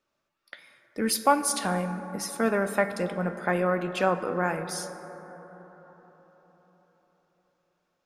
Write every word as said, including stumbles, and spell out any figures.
The response time is further affected when a priority job arrives.